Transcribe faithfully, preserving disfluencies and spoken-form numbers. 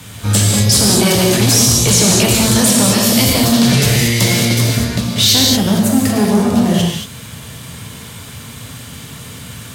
Sur D A B plus, et sur quatre-vingt-treize virgule neuf F M. Chaque vingt-cinq euros.